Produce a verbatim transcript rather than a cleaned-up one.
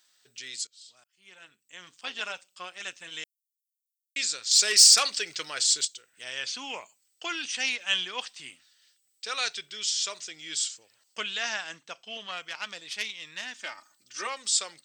Jesus. انفجرت قائلة Jesus, say something to my sister. يا يسوع قل شيئا لأختي. Tell her to do something useful. قل لها أن تقوم بعمل شيء نافع. Drum some